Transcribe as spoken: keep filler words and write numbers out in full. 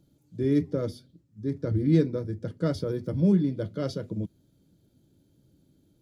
de estas, de estas viviendas, de estas casas, de estas muy lindas casas, como